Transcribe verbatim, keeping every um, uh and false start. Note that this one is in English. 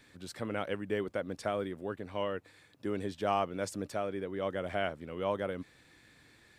Just coming out every day with that mentality of working hard, doing his job, and that's the mentality that we all got to have. You know, we all got to